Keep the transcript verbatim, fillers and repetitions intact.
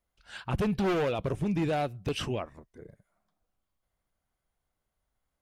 Acentuó la profundidad de su arte.